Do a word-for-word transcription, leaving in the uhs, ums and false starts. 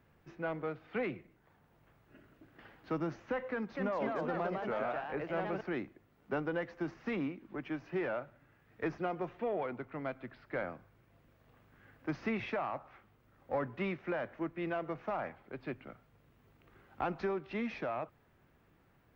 Number three. So the second note in the mantra is number three. Then the next is C, which is here, is number four in the chromatic scale. The C sharp or D flat would be number five, et cetera. Until G sharp